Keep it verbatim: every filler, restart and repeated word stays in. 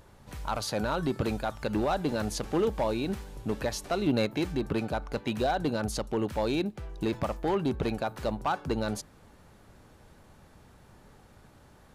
Arsenal di peringkat kedua dengan sepuluh poin, Newcastle United di peringkat ketiga dengan sepuluh poin, Liverpool di peringkat keempat dengan